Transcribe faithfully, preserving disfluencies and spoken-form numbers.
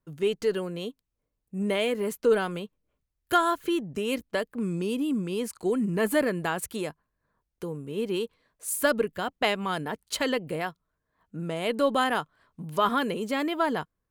ویٹروں نے نئے ریستوراں میں کافی دیر تک میری میز کو نظر انداز کیا تو میرے صبر کا پیمانہ چھلک گیا۔ میں دوبارہ وہاں نہیں جانے والا۔